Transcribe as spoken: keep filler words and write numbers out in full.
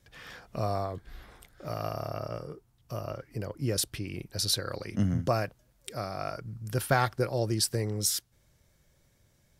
uh, uh, uh, you know, E S P necessarily. Mm-hmm. But uh, the fact that all these things